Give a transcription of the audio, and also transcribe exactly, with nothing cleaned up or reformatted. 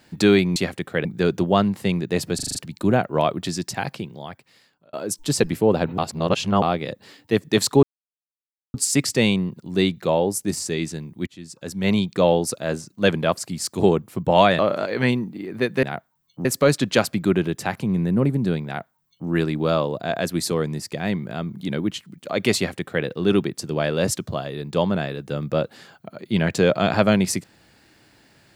doing, you have to credit the, the one thing that they're supposed to be good at, right, which is attacking. Like I just said before, they had not a target. They've, they've scored sixteen league goals this season, which is as many goals as Lewandowski scored for Bayern. Uh, I mean, they're, they're, they're supposed to just be good at attacking, and they're not even doing that really well, as we saw in this game. Um, you know, which, which I guess you have to credit a little bit to the way Leicester played and dominated them. But uh, you know, to uh, have only six